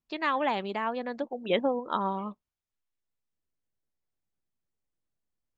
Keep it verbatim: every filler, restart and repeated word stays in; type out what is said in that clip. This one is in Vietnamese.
chứ đâu có làm gì đâu, cho nên tôi cũng dễ thương. Ờ.